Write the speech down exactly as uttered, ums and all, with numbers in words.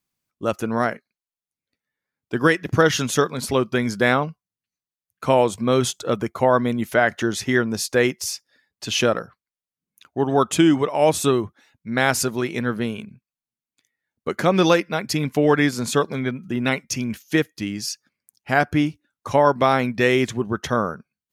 left and right. The Great Depression certainly slowed things down, caused most of the car manufacturers here in the States to shutter. World War Two would also massively intervene. But come the late nineteen forties and certainly the nineteen fifties, happy car buying days would return.